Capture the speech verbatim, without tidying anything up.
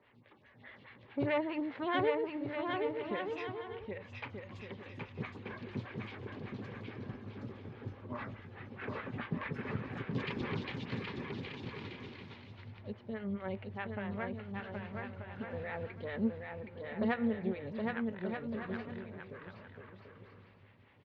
You having fun? You having fun? Yes, yes, yes, yes. It's been like it's have fun, like have fun, run, they're at it again, they're at it again. They haven't been doing this. They haven't been. They haven't been doing this.